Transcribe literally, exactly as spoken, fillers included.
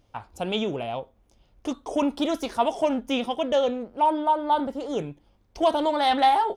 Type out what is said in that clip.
อ่ะฉันไม่อยู่แล้วคือคุณคิดดูสิคะว่าคนจีนเขาก็เดินล่อนล่อนล่อนไปที่อื่นทั่วทั้งโรงแรมแล้ว